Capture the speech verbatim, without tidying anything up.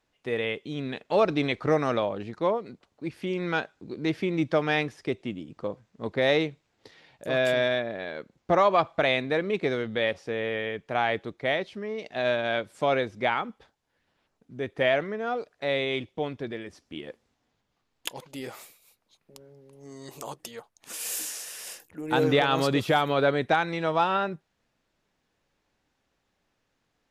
in ordine cronologico i film, dei film di Tom Hanks che ti dico, ok? Okay. Eh, Prova a prendermi, che dovrebbe essere Try to Catch Me, eh, Forrest Gump, The Terminal e Il Ponte delle Spie. Oddio. Mm, oddio. L'unico Andiamo, diciamo, da metà anni novanta